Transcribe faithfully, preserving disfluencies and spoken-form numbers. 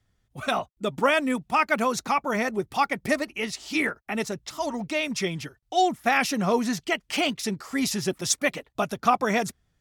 Well, the brand new Pocket Hose Copperhead with Pocket Pivot is here, and it's a total game changer. Old-fashioned hoses get kinks and creases at the spigot, but the Copperhead's